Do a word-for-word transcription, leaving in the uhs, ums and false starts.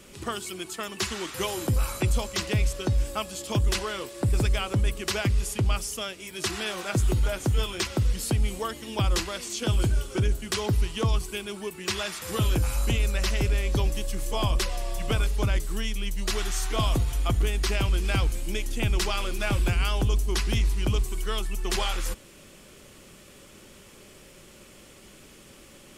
person and turn them to a goalie. Ain't talking gangster, I'm just talking real. Cause I gotta make it back to see my son eat his meal. That's the best feeling. You see me working while the rest chilling. But if you go for yours, then it would be less grilling. Being a hater ain't gonna get you far. You better for that greed, leave you with a scar. I've been down and out, Nick Cannon wildin' out. Now I don't look for beef, we look for girls with the widest.